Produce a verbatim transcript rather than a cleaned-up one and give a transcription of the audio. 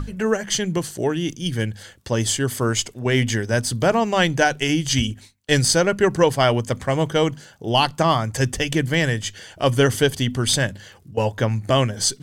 direction before you even place your first wager. That's bet online dot a g, and set up your profile with the promo code LOCKEDON to take advantage of their fifty percent welcome bonus.